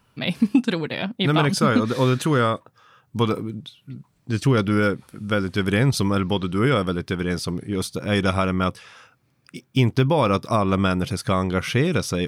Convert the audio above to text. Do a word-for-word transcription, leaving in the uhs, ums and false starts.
mig, tror det. Ibland. Nej men exakt, och det, och det tror jag både, det tror jag du är väldigt överens om, eller både du och jag är väldigt överens om, just är ju det här med att inte bara att alla människor ska engagera sig